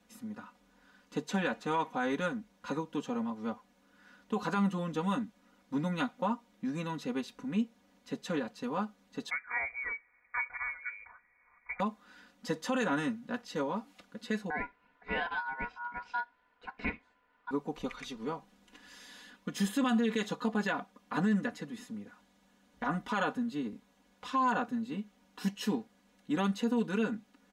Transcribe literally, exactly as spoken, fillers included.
있습니다. 제철 야채와 과일은 가격도 저렴하고요. 또 가장 좋은 점은 무농약과 유기농 재배식품이 제철 야채와 제철 제철에 나는 야채와 그러니까 채소 이걸 꼭 기억하시고요. 주스 만들기에 적합하지 않은 야채도 있습니다. 양파라든지 파라든지 부추 이런 채소들은